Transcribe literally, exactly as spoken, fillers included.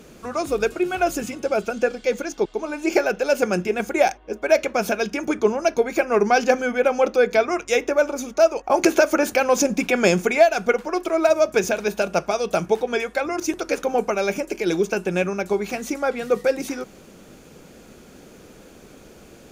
De primera se siente bastante rica y fresco. Como les dije, la tela se mantiene fría. Esperé a que pasara el tiempo y con una cobija normal ya me hubiera muerto de calor, y ahí te va el resultado. Aunque está fresca, no sentí que me enfriara, pero por otro lado, a pesar de estar tapado, tampoco me dio calor. Siento que es como para la gente que le gusta tener una cobija encima viendo pelis y